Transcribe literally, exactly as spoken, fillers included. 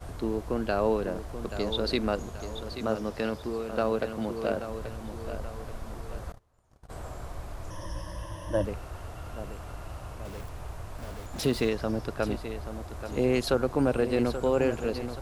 tuvo con la obra, lo pienso así, más, más no que no pudo ver la obra como tal. Dale, dale, dale. Sí, sí, esa me toca a mí. Sí, sí, esa me toca a mí. Eh, solo comer relleno por el resto.